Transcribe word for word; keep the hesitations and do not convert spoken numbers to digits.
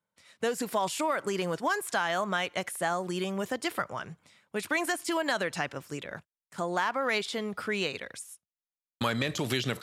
Those who fall short leading with one style might excel leading with a different one, which brings us to another type of leader, collaboration creators. My mental vision of